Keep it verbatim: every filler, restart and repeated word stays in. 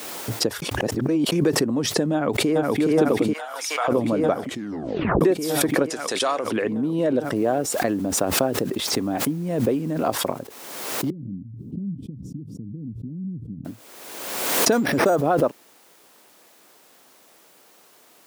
فكرة هيبة المجتمع وكيف يرتبط بعضهم البعض. بدأت فكرة التجارب العلمية لقياس المسافات الاجتماعية بين الأفراد. تم حساب هذا